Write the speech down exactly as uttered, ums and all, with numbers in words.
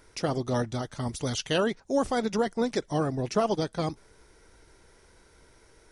travelguard.com slash carry, or find a direct link at r m world travel dot com.